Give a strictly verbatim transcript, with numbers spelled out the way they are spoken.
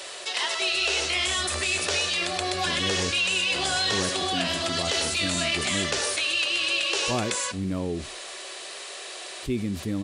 But we know Keegan's dealing